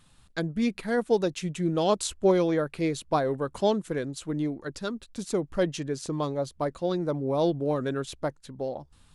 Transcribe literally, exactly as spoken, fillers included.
And be careful that you do not spoil your case by overconfidence when you attempt to sow prejudice among us by calling them well-born and respectable.